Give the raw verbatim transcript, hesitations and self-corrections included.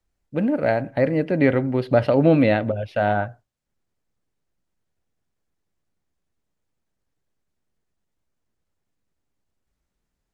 Beneran, airnya tuh direbus bahasa umum ya, bahasa